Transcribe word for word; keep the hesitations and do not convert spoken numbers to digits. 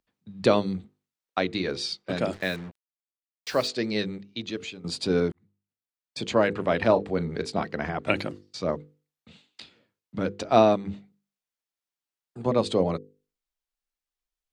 dumb ideas and, okay. and trusting in Egyptians to to try and provide help when it's not going to happen. Okay. So, but um, what else do I want to?